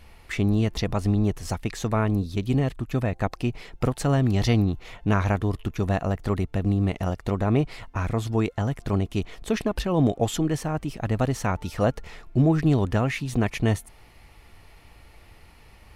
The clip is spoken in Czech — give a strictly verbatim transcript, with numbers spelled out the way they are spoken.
Při ní je třeba zmínit zafixování jediné rtuťové kapky pro celé měření, náhradu rtuťové elektrody pevnými elektrodami a rozvoj elektroniky, což na přelomu osmdesátých a devadesátých let umožnilo další značné